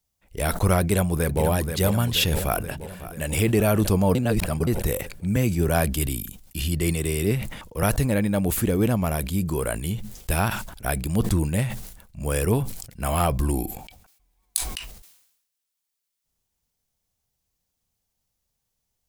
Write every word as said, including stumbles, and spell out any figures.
ya kurangira muthemba wa German Shepherd na ni hindi rarutwo maũndũ na gĩtambũrĩte megiĩ ũrangĩri. Ihinda-inĩ rĩrĩ ũrateng'erani na mũbira wĩna marangi ngũrani ta rangi mũtune, mwerũ na wa blue.